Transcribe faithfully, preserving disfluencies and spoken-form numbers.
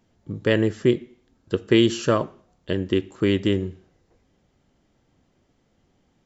Benefit The Face Shop and Dequadin